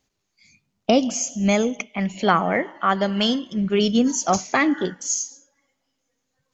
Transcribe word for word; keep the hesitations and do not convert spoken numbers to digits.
Eggs, milk, and flour are the main ingredients of pancakes.